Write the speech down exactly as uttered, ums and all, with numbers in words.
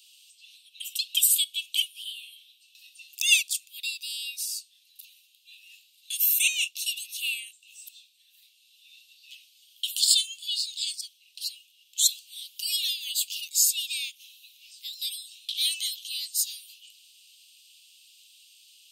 I think there's something new here. That's what it is. A fat kitty cat. It for some reason has a, some, some green eyes. You can't see that, that little meow meow cat, so...